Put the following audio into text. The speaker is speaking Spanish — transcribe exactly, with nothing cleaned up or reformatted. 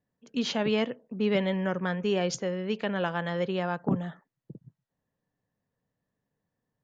y Xavier viven en Normandía y se dedican a la ganadería vacuna.